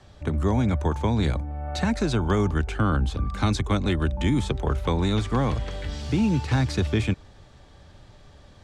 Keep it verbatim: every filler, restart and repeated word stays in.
of growing a portfolio. Taxes erode returns and consequently reduce a portfolio's growth. Being tax efficient